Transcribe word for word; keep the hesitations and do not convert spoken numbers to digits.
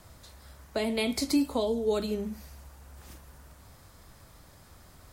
by an entity called Warian.